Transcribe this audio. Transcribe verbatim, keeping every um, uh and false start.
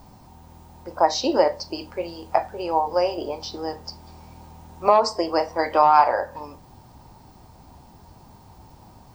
because she lived to be pretty a pretty old lady, and she lived mostly with her daughter, whom